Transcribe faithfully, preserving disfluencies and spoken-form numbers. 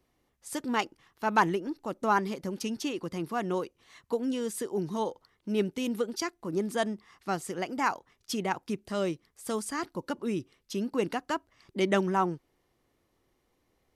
Sức mạnh và bản lĩnh của toàn hệ thống chính trị của thành phố Hà Nội, cũng như sự ủng hộ, niềm tin vững chắc của nhân dân vào sự lãnh đạo, chỉ đạo kịp thời, sâu sát của cấp ủy, chính quyền các cấp để đồng lòng,